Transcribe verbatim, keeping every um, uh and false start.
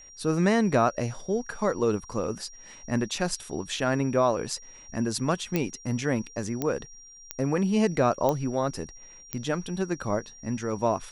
So the man got a whole cartload of clothes, and a chest full of shining dollars, and as much meat and drink as he would. And when he had got all he wanted, he jumped into the cart and drove off.